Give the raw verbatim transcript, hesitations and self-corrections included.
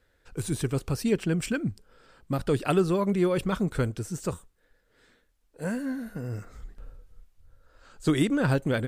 Es ist etwas passiert, schlimm, schlimm. Macht euch alle Sorgen, die ihr euch machen könnt. Das ist doch... Ah. Soeben erhalten wir eine